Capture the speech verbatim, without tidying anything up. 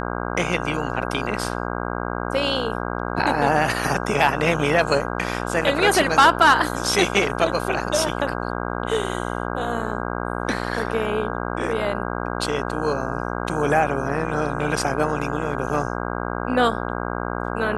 ¿Es el Dibu Martínez? Sí. Ah, te gané, mira, pues. O sea, el mío es el Papa. Sí, el Papa Francisco. Ah, ok, bien. Che, tuvo, tuvo largo, ¿eh? No, no lo sacamos ninguno de los dos. No.